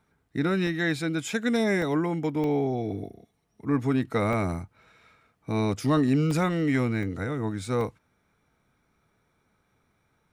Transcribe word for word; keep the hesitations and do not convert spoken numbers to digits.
이런 얘기가 있었는데 최근에 언론 보도를 보니까 어, 중앙임상위원회인가요? 여기서